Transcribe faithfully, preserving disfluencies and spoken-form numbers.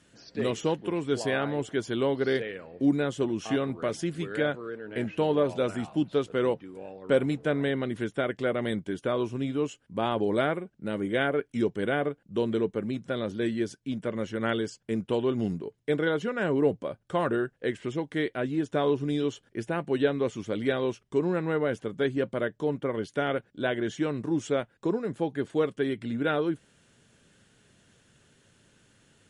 Nosotros deseamos que se logre una solución pacífica en todas las disputas, pero permítanme manifestar claramente, Estados Unidos va a volar, navegar y operar donde lo permitan las leyes internacionales en todo el mundo. En relación a Europa, Carter expresó que allí Estados Unidos está apoyando a sus aliados con una nueva estrategia para contrarrestar la agresión rusa con un enfoque fuerte y equilibrado y